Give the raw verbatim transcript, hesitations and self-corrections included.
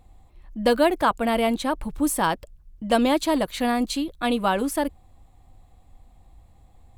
दगड कापणाऱ्यांच्या फुफ्फुसात दम्याच्या लक्षणांची आणि वाळूसारख्या